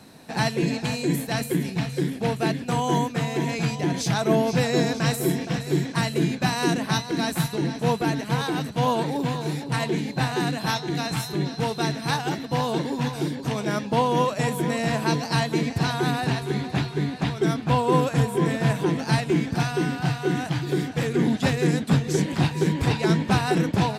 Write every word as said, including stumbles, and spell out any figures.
علی نیست دستی بود نامه ای در شراب مستی. علی بر حق است و بود حق با او. علی بر حق است و بود حق با او. کنم با اذن حق علی پر، کنم با اذن حق علی پر. به روی دوش پیامبر پا